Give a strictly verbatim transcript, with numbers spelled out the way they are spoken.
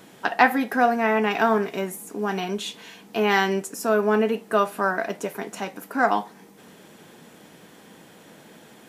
Every curling iron I own is one inch, and so I wanted to go for a different type of curl.